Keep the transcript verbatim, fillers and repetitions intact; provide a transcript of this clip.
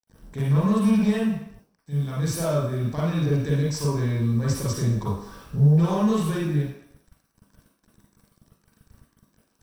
que no nos vi bien en la mesa del panel del Telmex o del maestro técnico. No nos ve bien.